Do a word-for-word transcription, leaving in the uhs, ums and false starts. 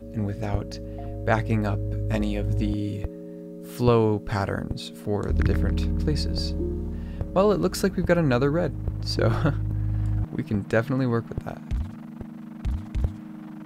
and without backing up any of the flow patterns for the different places. Well, it looks like we've got another red, so we can definitely work with that.